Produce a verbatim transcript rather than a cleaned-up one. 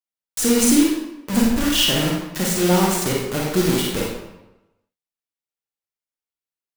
So you see, the passion has lasted a goodish bit.